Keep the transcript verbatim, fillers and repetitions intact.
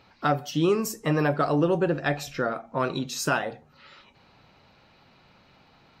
of jeans, and then I've got a little bit of extra on each side.